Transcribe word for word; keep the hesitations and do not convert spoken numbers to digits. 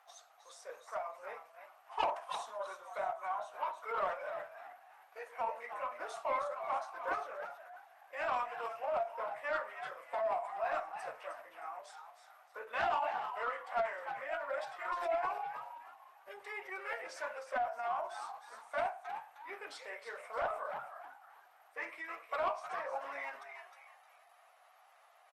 who said proudly, "Oh, snorted the fat mouse, what good are they? They've helped me come this far across the desert. And under the blood, they'll carry me to the far-off land," said Jumping Mouse. "But now I'm very tired. May I rest here a while?" "Indeed you may," said the fat mouse. "In fact, you can stay here forever." "Thank you, but I'll stay only in